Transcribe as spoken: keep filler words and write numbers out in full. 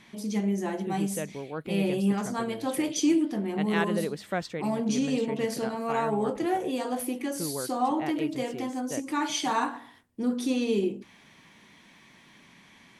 de amizade, mas é, em relacionamento afetivo também, amoroso, onde uma pessoa namora a outra e ela fica só o tempo inteiro tentando se encaixar no que